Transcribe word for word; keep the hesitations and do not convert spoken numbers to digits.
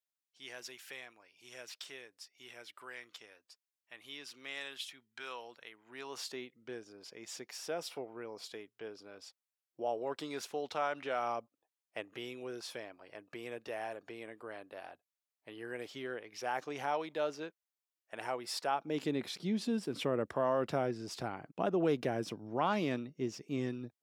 He has a family, he has kids, he has grandkids, and he has managed to build a real estate business, a successful real estate business, while working his full-time job and being with his family and being a dad and being a granddad. And you're going to hear exactly how he does it and how he stopped making excuses and started to prioritize his time. By the way, guys, Ryan is in